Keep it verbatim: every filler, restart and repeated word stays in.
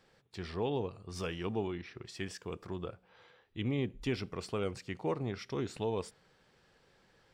тяжелого, заебывающего сельского труда. Имеет те же прославянские корни, что и слово